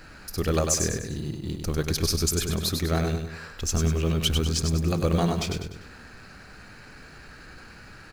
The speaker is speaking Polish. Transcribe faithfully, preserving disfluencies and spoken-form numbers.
tu relacje i, i to, w jaki sposób jesteśmy obsługiwani. Czasami możemy przechodzić nawet dla barmana, czy